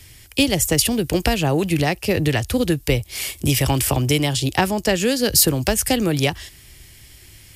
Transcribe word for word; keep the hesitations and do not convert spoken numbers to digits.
et la station de pompage à eau du lac de la Tour de Paix. Différentes formes d'énergie avantageuses selon Pascal Molia,